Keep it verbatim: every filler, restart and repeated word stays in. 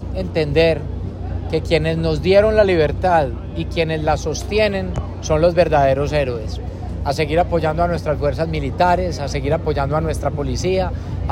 entender que quienes nos dieron la libertad y quienes la sostienen son los verdaderos héroes. A seguir apoyando a nuestras fuerzas militares, a seguir apoyando a nuestra policía,